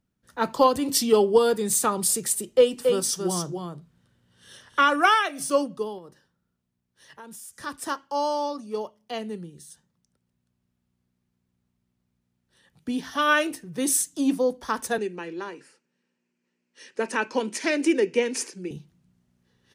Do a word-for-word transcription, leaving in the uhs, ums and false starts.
according to your word in Psalm sixty-eight, verse one. Arise, O God, and scatter all your enemies. Behind this evil pattern in my life that are contending against me,